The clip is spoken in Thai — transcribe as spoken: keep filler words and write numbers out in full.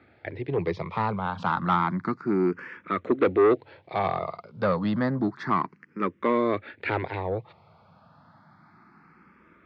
อันที่พี่หนุ่มไปสัมภาษณ์มาสามร้านก็คือ uh, Cook the Book uh, The Women Bookshop แล้วก็ Time Out